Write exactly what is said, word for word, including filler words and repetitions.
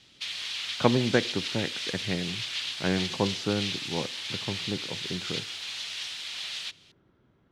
Coming back to facts at hand, I am concerned about the conflict of interest.